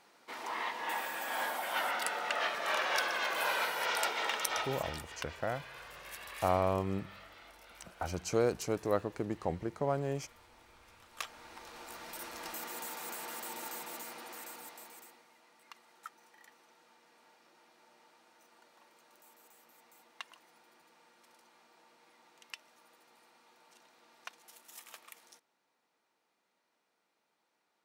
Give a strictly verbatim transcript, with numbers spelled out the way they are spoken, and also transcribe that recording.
alebo v Čechách. Um, a že čo je, čo je tu ako keby komplikovanejšie?